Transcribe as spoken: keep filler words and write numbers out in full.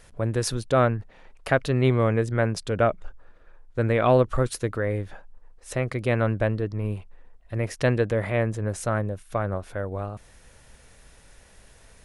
When this was done, Captain Nemo and his men stood up. Then they all approached the grave, sank again on bended knee, and extended their hands in a sign of final farewell.